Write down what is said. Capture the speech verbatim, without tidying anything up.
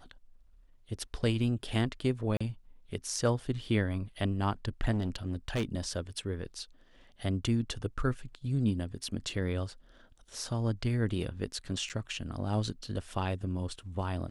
Its plating can't give way, it's self-adhering and not dependent on the tightness of its rivets, and due to the perfect union of its materials, the solidarity of its construction allows it to defy the most violent